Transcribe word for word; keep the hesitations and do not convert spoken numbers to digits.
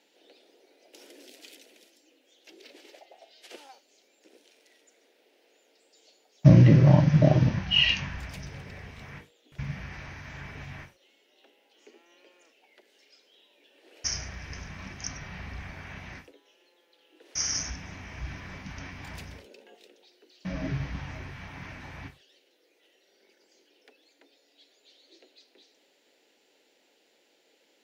twenty-one damage.